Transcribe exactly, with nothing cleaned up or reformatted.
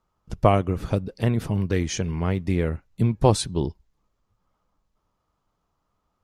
The paragraph had any foundation, my dear, impossible!